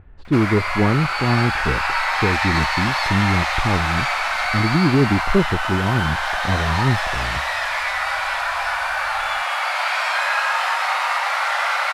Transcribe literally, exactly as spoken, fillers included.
See, this one fly trick shows Ulysses teaming up Ptolemy, and we will be perfectly honest at our last one.